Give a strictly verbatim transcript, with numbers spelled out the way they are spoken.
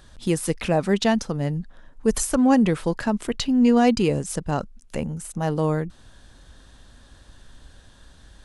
He is a clever gentleman, with some wonderful comforting new ideas about things, my lord.